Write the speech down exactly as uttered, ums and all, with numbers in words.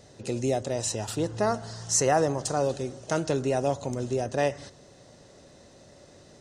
Que el día tres sea fiesta. Se ha demostrado que tanto el día dos como el día tres